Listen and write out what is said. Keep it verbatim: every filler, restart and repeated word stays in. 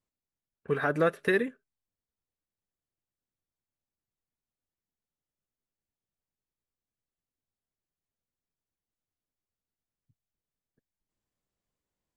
ولحد دلوقتي بتقري؟